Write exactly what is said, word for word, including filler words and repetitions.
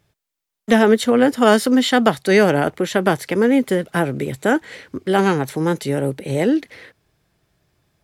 Det här med cholet har alltså med shabbat att göra. Att på shabbat ska man inte arbeta. Bland annat får man inte göra upp eld.